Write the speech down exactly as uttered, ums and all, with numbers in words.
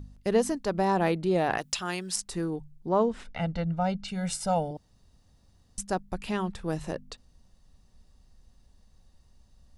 It isn't a bad idea at times to loaf and invite your soul up account with it.